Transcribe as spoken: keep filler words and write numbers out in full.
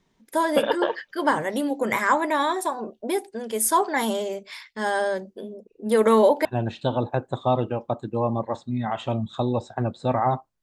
Thôi thì cứ cứ bảo là đi mua quần áo với nó, xong biết cái shop này ờ, nhiều đồ ok. احنا نشتغل حتى خارج اوقات الدوام الرسمية عشان نخلص احنا بسرعة.